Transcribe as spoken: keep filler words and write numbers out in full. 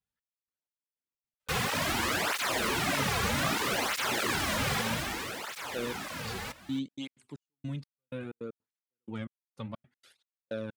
Uh, e, e puxou muito uh, o Emerson também. Uh,